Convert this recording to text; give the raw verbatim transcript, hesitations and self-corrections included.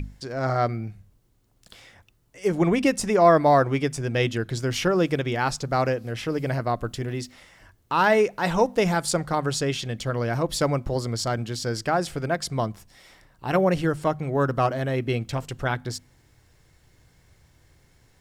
Um, if when we get to the R M R and we get to the major, because they're surely going to be asked about it and they're surely going to have opportunities, I, I hope they have some conversation internally. I hope someone pulls them aside and just says, guys, for the next month, I don't want to hear a fucking word about N A being tough to practice